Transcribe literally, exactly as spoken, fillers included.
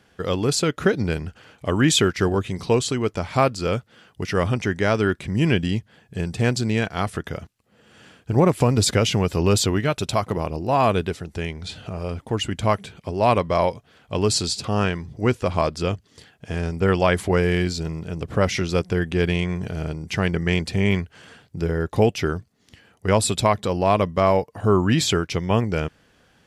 Alyssa Crittenden, a researcher working closely with the Hadza, which are a hunter-gatherer community in Tanzania, Africa. And what a fun discussion with Alyssa. We got to talk about a lot of different things. Uh, of course, we talked a lot about Alyssa's time with the Hadza and their life ways and, and the pressures that they're getting and trying to maintain their culture. We also talked a lot about her research among them.